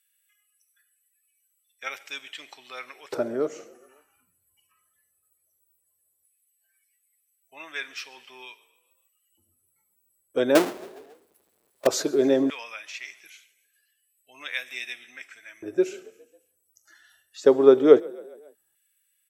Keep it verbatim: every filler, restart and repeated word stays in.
Yarattığı bütün kullarını o tanıyor. Onun vermiş olduğu önem, asıl önemli olan şeydir. Onu elde edebilmek önemlidir. İşte burada diyor,